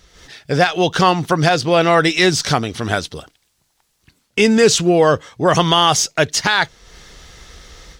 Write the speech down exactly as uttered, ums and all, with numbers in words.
that will come from Hezbollah and already is coming from Hezbollah. In this war where Hamas attacked